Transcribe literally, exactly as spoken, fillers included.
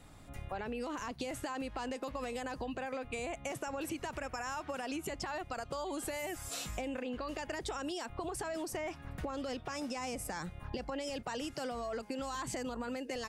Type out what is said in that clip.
Bueno amigos, aquí está mi pan de coco. Vengan a comprar lo que es esta bolsita preparada por Alicia Chávez para todos ustedes en Rincón Catracho. Amigas, ¿cómo saben ustedes cuando el pan ya está? Le ponen el palito, lo, lo que uno hace normalmente en la